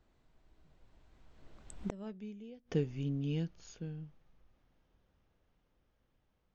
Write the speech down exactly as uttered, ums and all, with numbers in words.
два билета в венецию